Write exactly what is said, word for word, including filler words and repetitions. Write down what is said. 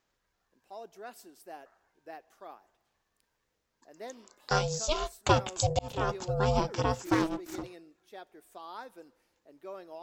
And Paul addresses that, that pride. And then Paul comes now to deal with other issues beginning in chapter five and, and going on.